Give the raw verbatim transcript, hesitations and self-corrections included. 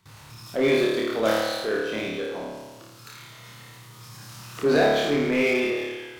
I use it to collect spare change at home. It was actually made